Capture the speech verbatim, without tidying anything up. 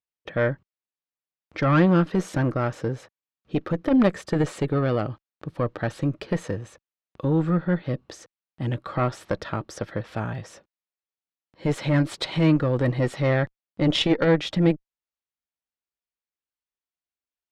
her. Drawing off his sunglasses, he put them next to the cigarillo before pressing kisses over her hips and across the tops of her thighs. His hands tangled in his hair, and she urged him